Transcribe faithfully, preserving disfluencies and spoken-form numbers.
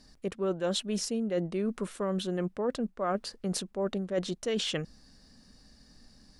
It will thus be seen that dew performs an important part in supporting vegetation.